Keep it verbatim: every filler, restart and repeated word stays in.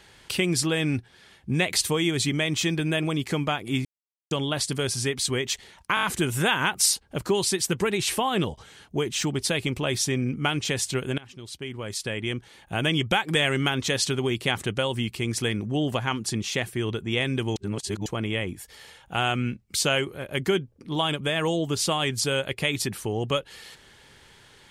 Kings Lynn next for you, as you mentioned, and then when you come back, you on Leicester versus Ipswich. After that, of course, it's the British final, which will be taking place in Manchester at the National Speedway Stadium. And then you're back there in Manchester the week after, Bellevue, Kings Lynn, Wolverhampton, Sheffield at the end of August, the twenty-eighth. Um, so a good lineup there. All the sides are, are catered for, but